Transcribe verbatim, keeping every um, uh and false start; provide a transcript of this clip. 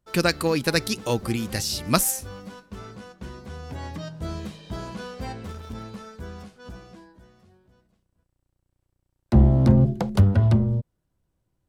許諾をいただきお送りいたします。